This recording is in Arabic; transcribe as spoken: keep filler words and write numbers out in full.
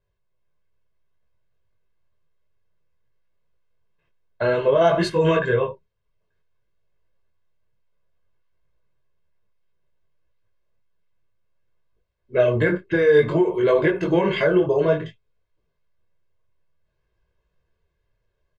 انا لما بلعب بيس بقوم اجري اهو. لو جبت جو... لو جبت جون حلو بقوم اجري.